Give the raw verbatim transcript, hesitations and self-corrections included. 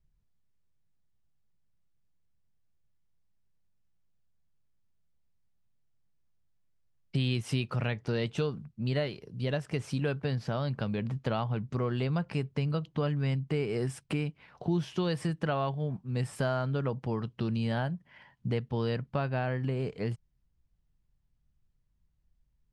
Sí, sí, correcto. De hecho, mira, vieras que sí lo he pensado en cambiar de trabajo. El problema que tengo actualmente es que justo ese trabajo me está dando la oportunidad de poder pagarle el